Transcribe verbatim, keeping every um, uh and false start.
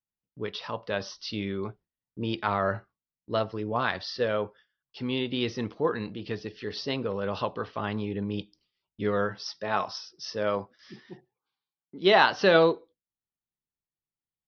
which helped us to meet our lovely wives. So community is important because if you're single, it'll help refine you to meet your spouse. So yeah, so